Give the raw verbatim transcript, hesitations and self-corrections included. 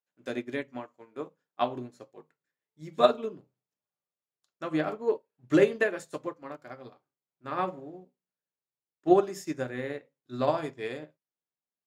ಅಂತ ರಿಗ್ರೆಟ್ ಮಾಡ್ಕೊಂಡು ಅವ್ರಿಗೂ ಸಪೋರ್ಟ್. ಇವಾಗ್ಲೂ ನಾವು ಯಾರಿಗೂ ಬ್ಲೈಂಡ್ ಆಗಿ ಅಷ್ಟು ಸಪೋರ್ಟ್ ಮಾಡಕ್ ಆಗಲ್ಲ. ನಾವು ಪೊಲೀಸ್ ಇದಾರೆ, ಲಾ ಇದೆ,